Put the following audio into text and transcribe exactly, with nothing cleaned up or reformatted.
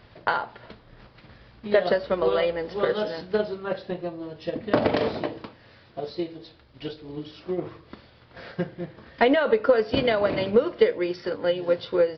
up. Yeah, that's just from well, a layman's well, person. Well, that's, that's the next thing I'm going to check in. I'll see, if, I'll see if it's just a loose screw. I know, because, you know, when they moved it recently, which was